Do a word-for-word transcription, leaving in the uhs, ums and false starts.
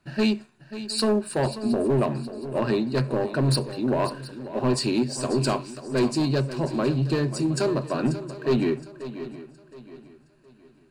嘿，蘇霍姆林攞起一個金屬片話：我開始搜集嚟自日托米爾嘅戰爭物品，譬如